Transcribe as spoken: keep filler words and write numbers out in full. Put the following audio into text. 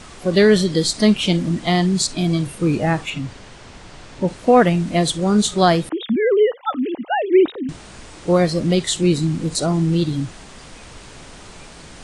for there is a distinction in ends and in free action, according as one's life or as it makes reason its own medium.